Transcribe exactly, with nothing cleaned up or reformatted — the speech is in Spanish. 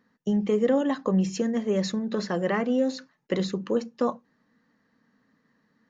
Integró las comisiones de Asuntos Agrarios, Presupuesto,